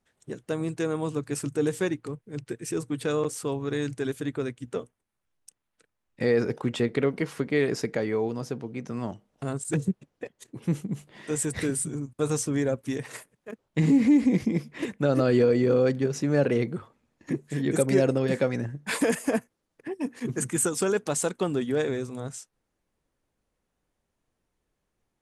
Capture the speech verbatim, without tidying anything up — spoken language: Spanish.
Ya, también tenemos lo que es el teleférico. El te- ¿Sí has escuchado sobre el teleférico de Quito? Eh, escuché, creo que fue que se cayó uno hace poquito, ¿no? Ah, sí. Entonces te s- vas a subir a pie. No, no, yo, yo, yo sí me arriesgo. Yo Es que, caminar no voy a caminar. es que su- suele pasar cuando llueve, es más.